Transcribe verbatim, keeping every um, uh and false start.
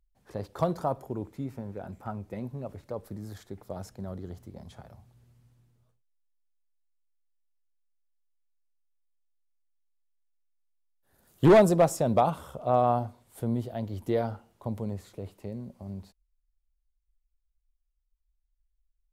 vielleicht kontraproduktiv, wenn wir an Punk denken, aber ich glaube, für dieses Stück war es genau die richtige Entscheidung. Johann Sebastian Bach, äh, für mich eigentlich der Komponist schlechthin und